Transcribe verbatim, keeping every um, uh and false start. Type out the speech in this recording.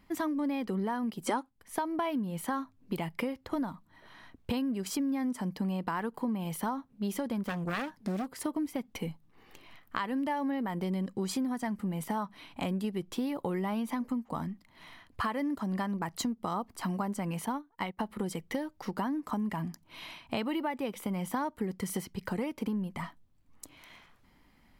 성분의 놀라운 기적 썬바이미에서 미라클 토너, 백육십 년 전통의 마루코메에서 미소된장과 누룩소금 세트, 아름다움을 만드는 우신 화장품에서 앤듀뷰티 온라인 상품권, 바른 건강 맞춤법 정관장에서 알파 프로젝트 구강 건강, 에브리바디 엑센에서 블루투스 스피커를 드립니다.